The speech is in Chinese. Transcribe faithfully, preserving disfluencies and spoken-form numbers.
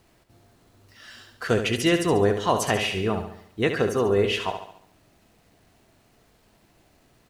可直接作为泡菜食用，也可作为炒。